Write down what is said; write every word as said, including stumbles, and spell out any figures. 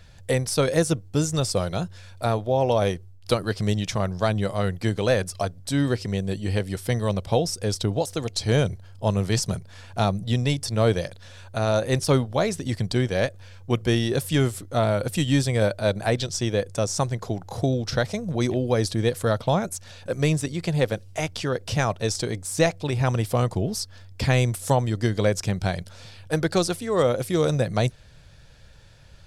And so as a business owner, uh, while I don't recommend you try and run your own Google Ads, I do recommend that you have your finger on the pulse as to what's the return on investment. Um, you need to know that. Uh, and so ways that you can do that would be if you've uh, if you're using a, an agency that does something called call tracking. We always do that for our clients. It means that you can have an accurate count as to exactly how many phone calls came from your Google Ads campaign. And because if you're a, if you're in that main